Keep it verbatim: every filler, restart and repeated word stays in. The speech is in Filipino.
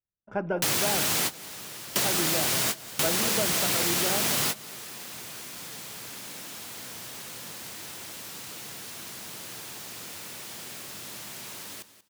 kadagdag kanila. Maliban sa kanila,